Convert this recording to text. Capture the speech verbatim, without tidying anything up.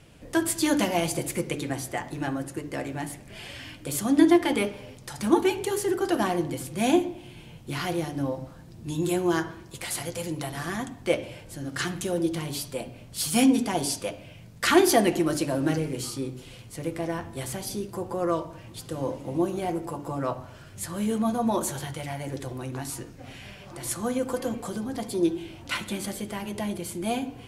と土を耕して作ってきました。今も作っております。でそんな中でとても勉強することがあるんですね。やはりあの人間は生かされてるんだなって、その環境に対して自然に対して感謝の気持ちが生まれるし、それから優しい心、人を思いやる心、そういうものも育てられると思います。そういうことを子どもたちに体験させてあげたいですね。